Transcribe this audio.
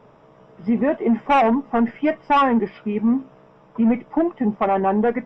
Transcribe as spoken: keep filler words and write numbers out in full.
Sie wird in Form von vier Zahlen geschrieben, die mit Punkten voneinander getrennt